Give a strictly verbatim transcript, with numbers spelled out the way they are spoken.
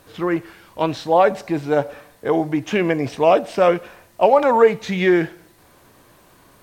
three on slides because uh, it will be too many slides. So I want to read to you